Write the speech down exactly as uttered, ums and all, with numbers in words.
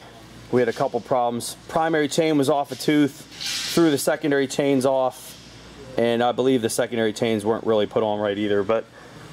we had a couple problems. Primary chain was off a tooth, threw the secondary chains off, and I believe the secondary chains weren't really put on right either. But